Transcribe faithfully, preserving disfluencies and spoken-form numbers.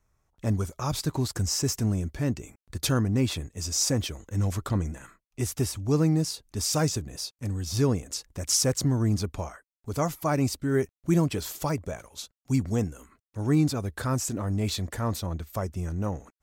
And with obstacles consistently impending, determination is essential in overcoming them. It's this willingness, decisiveness, and resilience that sets Marines apart. With our fighting spirit, we don't just fight battles, we win them. Marines are the constant our nation counts on to fight the unknown.